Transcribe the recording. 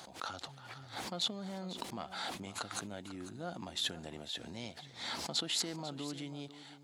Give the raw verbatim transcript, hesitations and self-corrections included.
かとか、まあ、その辺、まあ、明確な理由が、まあ、必要になりますよね。まあ、そして、まあ、同時に